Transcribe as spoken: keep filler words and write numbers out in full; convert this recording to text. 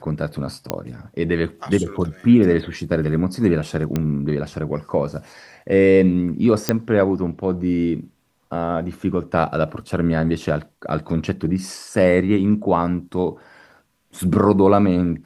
raccontarti una storia e deve, deve colpire, deve suscitare delle emozioni, deve lasciare, un, deve lasciare qualcosa. E, io ho sempre avuto un po' di uh, difficoltà ad approcciarmi a- invece al, al concetto di serie in quanto sbrodolamento